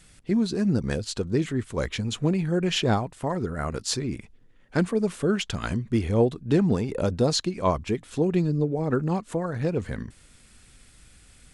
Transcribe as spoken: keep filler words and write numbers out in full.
He was in the midst of these reflections when he heard a shout farther out at sea, and for the first time beheld dimly a dusky object floating in the water not far ahead of him.